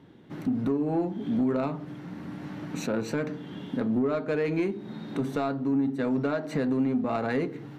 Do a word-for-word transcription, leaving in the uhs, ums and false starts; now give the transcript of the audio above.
दो गुणा सड़सठ, जब गुणा करेंगे तो सात दूनी चौदह, छः दूनी बारह, एक